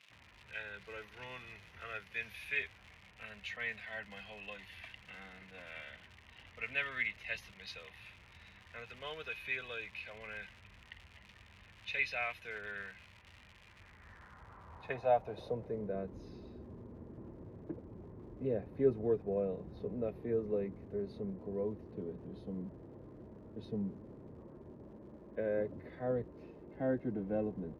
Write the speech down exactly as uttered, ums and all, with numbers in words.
uh, but I've run and I've been fit and trained hard my whole life, and uh, but I've never really tested myself. And at the moment I feel like I want to chase after chase after something that's, yeah, feels worthwhile, something that feels like there's some growth to it, there's some there's some uh, character character development